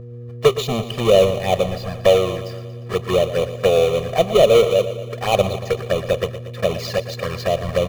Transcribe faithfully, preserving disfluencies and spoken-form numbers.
Dixie, Keogh, Adams and Bode would be under four, and, and yeah, they, uh, Adams would take Bode up at twenty-six, twenty-seven, though.